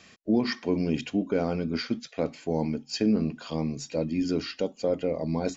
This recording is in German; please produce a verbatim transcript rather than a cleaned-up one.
Ursprünglich trug er eine Geschützplattform mit Zinnenkranz, da diese Stadtseite am meisten